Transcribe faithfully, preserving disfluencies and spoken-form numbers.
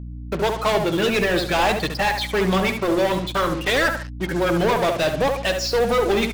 A book called The Millionaire's Guide to Tax-Free Money for Long-Term Care. You can learn more about that book at silver leaf